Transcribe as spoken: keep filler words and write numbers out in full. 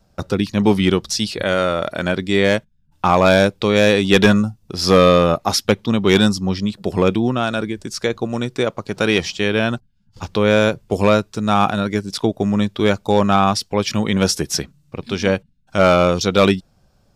dodavatelích nebo výrobcích e, energie, ale to je jeden z aspektů nebo jeden z možných pohledů na energetické komunity a pak je tady ještě jeden a to je pohled na energetickou komunitu jako na společnou investici, protože e, řada lidí